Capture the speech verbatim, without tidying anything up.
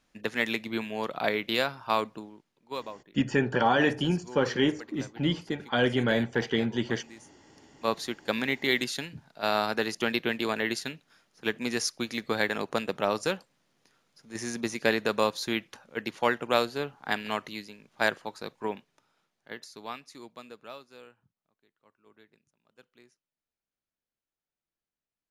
definitely give you more idea how to go about it. Die zentrale Let's just go over this Dienstvorschrift particular ist video. nicht So in if you can see allgemein that I have verständlicher opened this Burpsuite Community Edition, uh, that is twenty twenty-one edition. So let me just quickly go ahead and open the browser. So this is basically the Burpsuite uh, default browser. I am not using Firefox or Chrome, right? So once you open the browser, okay, it got loaded in some other place.